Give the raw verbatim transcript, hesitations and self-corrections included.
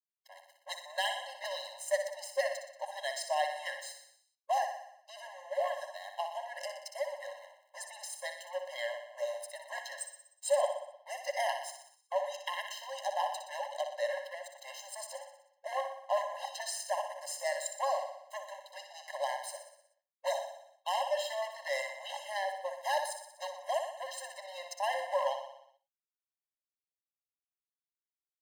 with ninety billion dollars set to be spent over the next five years. But even more than that, one hundred ten billion dollars is being spent to repair roads and bridges. So, we have to ask, are we actually about to build a better transportation system, or are we just stopping the status quo from completely collapsing? Well, on the show today, we have perhaps the one person in the entire world